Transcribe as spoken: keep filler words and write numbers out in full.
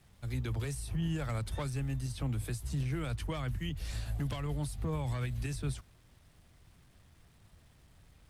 de Bressuire à la troisième édition de Festigeux à Thouars. Et puis nous parlerons sport avec dès ce soir